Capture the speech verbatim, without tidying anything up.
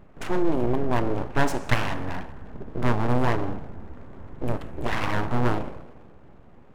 พรุ่งนี้มันวันหยุดราชการนะบอกหรือยังหยุดยาวด้วย